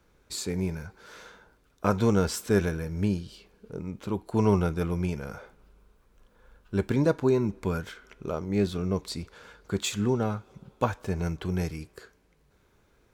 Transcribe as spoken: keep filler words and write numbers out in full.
Senină, adună stelele mii într-o cunună de lumină. Le prinde apoi în păr la miezul nopții, căci luna bate în întuneric.